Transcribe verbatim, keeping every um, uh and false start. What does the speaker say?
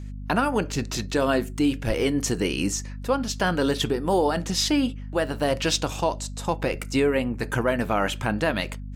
And I wanted to dive deeper into these to understand a little bit more and to see whether they're just a hot topic during the coronavirus pandemic,